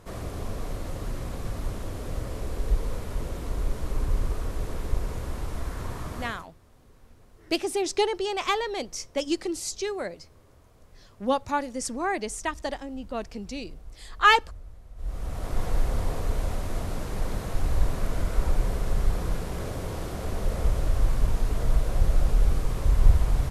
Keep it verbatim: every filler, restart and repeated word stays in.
Now, because there's going to be an element that you can steward. What part of this word is stuff that only God can do? I